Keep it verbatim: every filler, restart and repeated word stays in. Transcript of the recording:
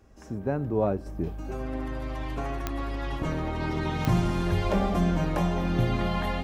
Sizden dua istiyor.